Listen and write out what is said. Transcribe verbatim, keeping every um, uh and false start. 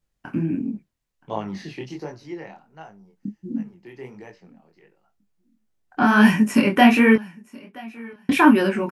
嗯。哦，你是学计算机的呀？那你那你对这应该挺了解的了。啊，对，但是